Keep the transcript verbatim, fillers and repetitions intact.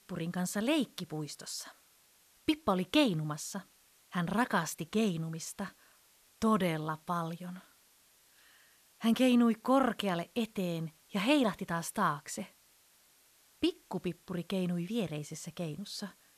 Pippurin kanssa leikkipuistossa. Pippa oli keinumassa. Hän rakasti keinumista todella paljon. Hän keinui korkealle eteen ja heilahti taas taakse. Pikkupippuri keinui viereisessä keinussa